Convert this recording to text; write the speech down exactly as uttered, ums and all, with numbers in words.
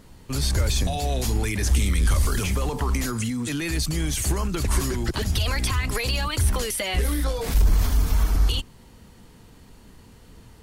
Discussion. All the latest gaming coverage. Developer interviews. The latest news from the crew. A Gamertag Radio exclusive. Here we go.